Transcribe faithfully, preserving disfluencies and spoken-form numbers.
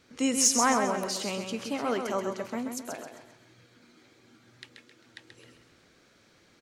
The smile one has changed. You can't really tell the difference, but...